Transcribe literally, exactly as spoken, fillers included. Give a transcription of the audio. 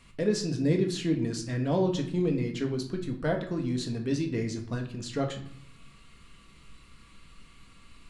Edison's native shrewdness and knowledge of human nature was put to practical use in the busy days of plant construction.